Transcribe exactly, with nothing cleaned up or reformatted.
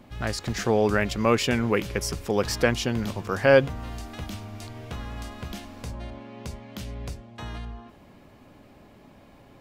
Nice controlled range of motion. Weight gets the full extension overhead.